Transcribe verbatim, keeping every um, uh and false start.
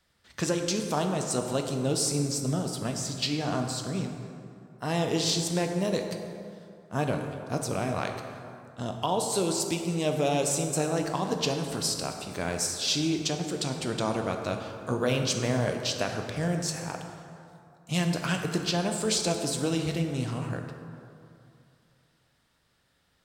Because I do find myself liking those scenes the most when I see Gia on screen. I, she's magnetic. I don't know. That's what I like. Uh, also, speaking of uh, scenes I like, all the Jennifer stuff, you guys. She Jennifer talked to her daughter about the arranged marriage that her parents had. And I, the Jennifer stuff is really hitting me hard.